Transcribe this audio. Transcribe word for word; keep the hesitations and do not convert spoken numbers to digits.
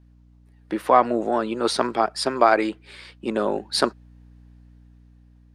Before I move on, you know, somebody, somebody, you know, some